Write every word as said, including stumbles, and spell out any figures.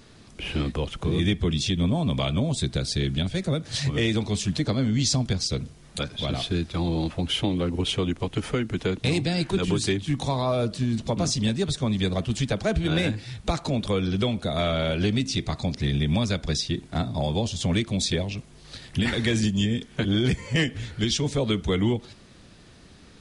C'est n'importe quoi. Et des policiers, non, non, non, bah non, c'est assez bien fait quand même. Ouais. Et ils ont consulté quand même huit cents personnes. Bah, voilà. C'était en, en fonction de la grosseur du portefeuille, peut-être. Eh ben, écoute, tu, tu croiras, tu crois pas si bien dire, parce qu'on y viendra tout de suite après. Ouais. Mais par contre, donc, euh, les métiers, par contre, les, les moins appréciés, hein, en revanche, ce sont les concierges, les magasiniers, les, les chauffeurs de poids lourds.